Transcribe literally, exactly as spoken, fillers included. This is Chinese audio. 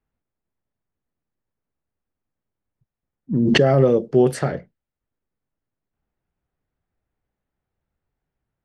你加了菠菜，